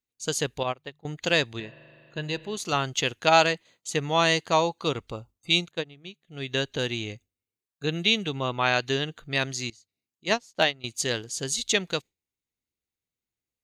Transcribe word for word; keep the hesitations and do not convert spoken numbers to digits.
să se poarte cum trebuie. Când e pus la încercare, se moaie ca o cârpă, fiindcă nimic nu-i dă tărie. Gândindu-mă mai adânc, mi-am zis, ia stai nițel, să zicem că